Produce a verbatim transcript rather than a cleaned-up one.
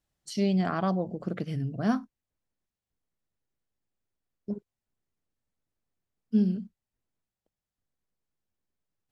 주인을 알아보고 그렇게 되는 거야? 음.